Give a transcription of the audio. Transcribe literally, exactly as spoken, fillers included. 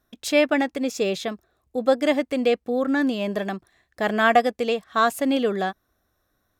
വിക്ഷേപണത്തിന് ശേഷം ഉപഗ്രഹത്തിന്റെ പൂർണ്ണ നിയന്ത്രണം കർണ്ണാടകത്തിലെ ഹാസനിലുള്ള